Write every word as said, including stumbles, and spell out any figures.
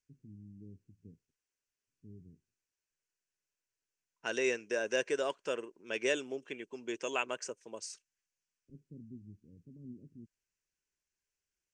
شوف الستات السيدات. حاليا ده ده كده اكتر مجال ممكن يكون بيطلع مكسب في مصر. اكتر بيزنس اه طبعا الاكل